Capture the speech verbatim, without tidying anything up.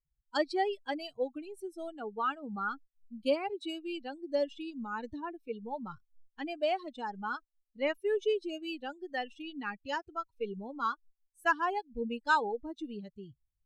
અજય અને ઓગણીસસો નવ્વાણુંમાં ગેર જેવી રંગદર્શી મારધાડ ફિલ્મોમાં અને બે હજારમાં રેફ્યુજી જેવી રંગદર્શી નાટ્યાત્મક ફિલ્મોમાં સહાયક ભૂમિકાઓ ભજવી હતી.